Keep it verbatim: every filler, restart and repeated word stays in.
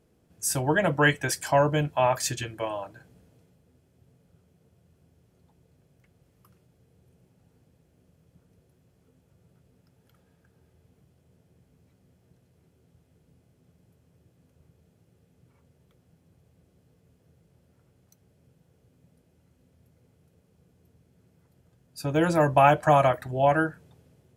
So we're going to break this carbon-oxygen bond. So there's our byproduct water.